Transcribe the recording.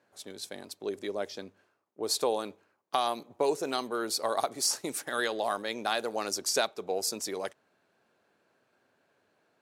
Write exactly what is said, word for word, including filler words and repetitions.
Fox News fans believe the election was stolen. Um, both the numbers are obviously very alarming. Neither one is acceptable since the election.